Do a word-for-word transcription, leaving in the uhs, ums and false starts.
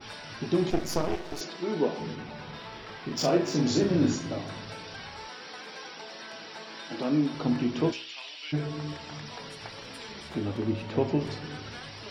Die dunkle Zeit ist drüber. Die Zeit zum Sinnen ist da. Und dann kommt die Turteltaube, die natürlich turtelt.